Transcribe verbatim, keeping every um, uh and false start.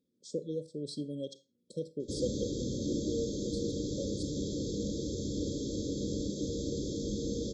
Shortly after receiving it, Cuthbert said that he would be able to